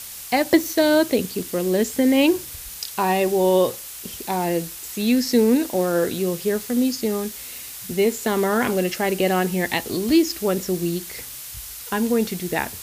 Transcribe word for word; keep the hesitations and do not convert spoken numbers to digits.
episode. Thank you for listening. I will uh, see you soon, or you'll hear from me soon. This summer, I'm going to try to get on here at least once a week. I'm going to do that.